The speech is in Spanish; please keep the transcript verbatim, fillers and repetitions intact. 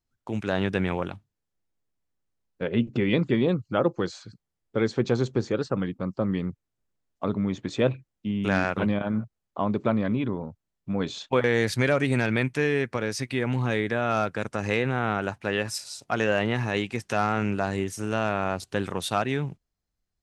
Cumpleaños de mi abuela. Ey, qué bien, qué bien. Claro, pues tres fechas especiales ameritan también algo muy especial. ¿Y Claro. planean, a dónde planean ir o cómo es? Pues mira, originalmente parece que íbamos a ir a Cartagena, a las playas aledañas ahí que están las islas del Rosario.